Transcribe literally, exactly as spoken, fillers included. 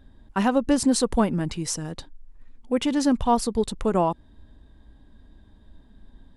"I have a business appointment," he said, "which it is impossible to put off."